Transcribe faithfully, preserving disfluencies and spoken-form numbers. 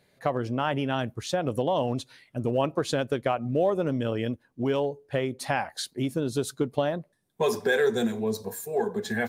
covers ninety-nine percent of the loans, and the one percent that got more than a million will pay tax. Ethan, is this a good plan? Well, it's better than it was before, but you have